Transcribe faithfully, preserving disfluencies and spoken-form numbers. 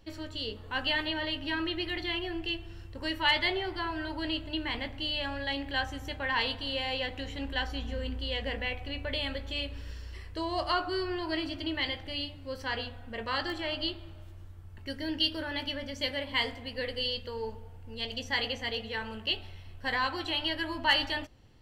सोचिए आगे आने वाले एग्जाम भी बिगड़ जाएंगे उनके, तो कोई फ़ायदा नहीं होगा। उन लोगों ने इतनी मेहनत की है, ऑनलाइन क्लासेस से पढ़ाई की है या ट्यूशन क्लासेस ज्वाइन की है, घर बैठ के भी पढ़े हैं बच्चे, तो अब उन लोगों ने जितनी मेहनत की वो सारी बर्बाद हो जाएगी, क्योंकि उनकी कोरोना की वजह से अगर हेल्थ बिगड़ गई तो यानी कि सारे के सारे एग्जाम उनके ख़राब हो जाएंगे। अगर वो बाई चांस